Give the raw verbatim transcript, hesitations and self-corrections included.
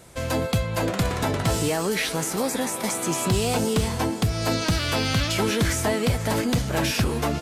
Я вышла с возраста стеснения, чужих советов не прошу.